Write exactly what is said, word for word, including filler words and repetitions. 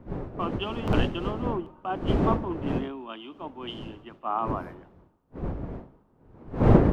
ဟောပြောလို့ရတယ်ကျွန်တော်တို့ပါတီမှတ်ပုံတင်လဲဟိုကရွေးကောက်ပွဲကြီးရပါပါတယ်